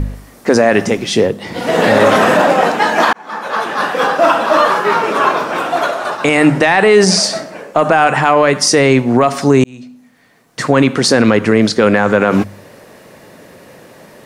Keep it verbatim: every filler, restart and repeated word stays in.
because I had to take a shit. And that is about how I'd say roughly twenty percent of my dreams go now that I'm